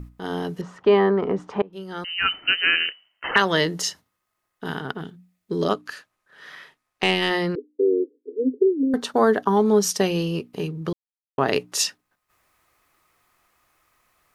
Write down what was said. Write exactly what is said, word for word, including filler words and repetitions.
Uh, the skin is taking on a pallid uh, look, and more toward almost a, a blue white.